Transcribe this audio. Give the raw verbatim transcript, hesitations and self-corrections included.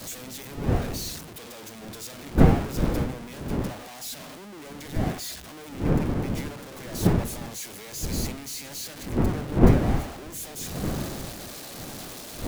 ações irregulares, o total de multas aplicadas até o momento ultrapassa um milhão de reais. A maioria por impedir a apropriação da fauna silvestre sem licença e por adulterar ou falsificar.